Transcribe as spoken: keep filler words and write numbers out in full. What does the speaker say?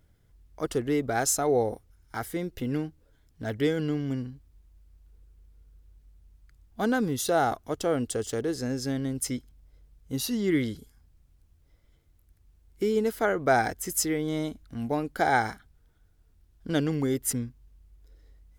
ɔtɔ do ebiasa wɔ afe mpenu na dunum mu. Ɔnam nsu a ɔtɔr ntɔtɔdo dzendzeen no nti, nsu yi riyi. Eyi ne fa reba a tsitsir nye mbɔnkaa na no mu etsim.